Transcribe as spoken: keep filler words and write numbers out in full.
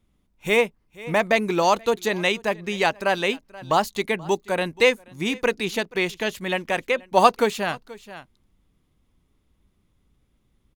ਹੇ! ਮੈਂ ਬੰਗਲੌਰ ਤੋਂ ਚੇਨਈ ਤੱਕ ਦੀ ਯਾਤਰਾ ਲਈ ਬੱਸ ਟਿਕਟ ਬੁੱਕ ਕਰਨ 'ਤੇ ਵੀਹ ਪ੍ਰਤੀਸ਼ਤ ਪੇਸ਼ਕਸ਼ ਮਿਲਣ ਕਰਕੇ ਬਹੁਤ ਖੁਸ਼ ਹਾਂ।